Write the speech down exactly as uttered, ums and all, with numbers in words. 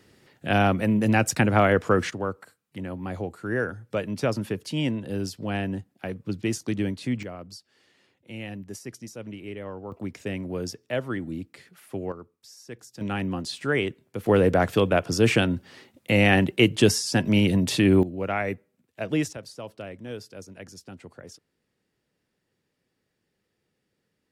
Um, and, and that's kind of how I approached work, you know, my whole career. But in two thousand fifteen is when I was basically doing two jobs, and the sixty, seventy, eight hour work week thing was every week for six to nine months straight before they backfilled that position. And it just sent me into what I at least have self-diagnosed as an existential crisis.